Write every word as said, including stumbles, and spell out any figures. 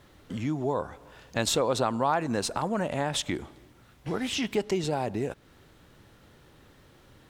You were. And so as I'm writing this, I want to ask you, where did you get these ideas?